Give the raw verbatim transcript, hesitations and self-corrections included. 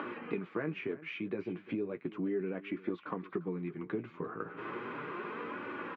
In friendship, she doesn't feel like it's weird. It actually feels comfortable and even good for her.